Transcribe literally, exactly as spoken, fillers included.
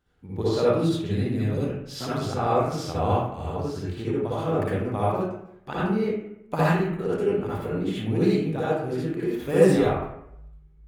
Busabız Cüneyt'in samsağır صاف آبس ذخیرٕ بحال کرنہٕ باپتھ پننہِ پہلہِ خٲطرٕ نفرن نش مٲلی امداد حٲصل کٔرتھ فیضیاب۔